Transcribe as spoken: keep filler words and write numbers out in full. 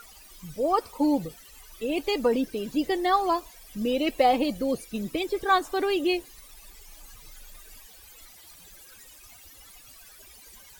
बहुत खूब, एह् ते बड़ी तेजी कन्नै होआ। मेरे पैहे दो सकिंटें च ट्रांसफर होई गे।